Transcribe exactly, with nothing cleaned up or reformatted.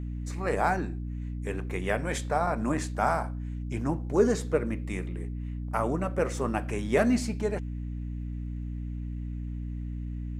Es real. El que ya no está, no está. Y no puedes permitirle a una persona que ya ni siquiera